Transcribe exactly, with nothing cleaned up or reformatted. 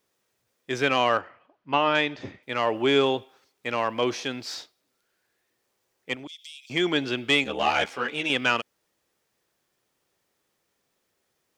is in our mind, in our will, in our emotions. And we being humans and being alive for any amount of